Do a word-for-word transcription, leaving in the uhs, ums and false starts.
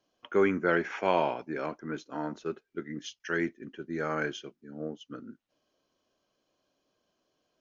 "Not going very far," the alchemist answered, looking straight into the eyes of the horseman.